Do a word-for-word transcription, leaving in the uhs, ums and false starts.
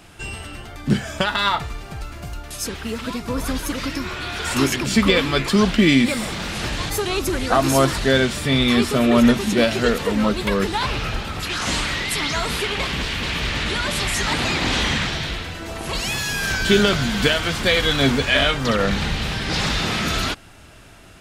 She getting my two piece. I'm more scared of seeing someone that get hurt or much worse. She looks devastating as ever.